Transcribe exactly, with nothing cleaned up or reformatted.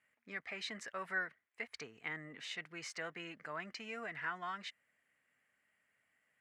Your patient's over fifty, and should we still be going to you, and how long? Sh-